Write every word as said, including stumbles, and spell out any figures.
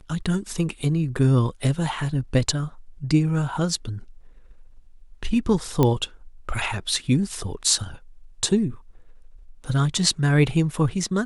I don't think any girl ever had a better, dearer husband. People thought, perhaps you thought so, too, that I just married him for his money.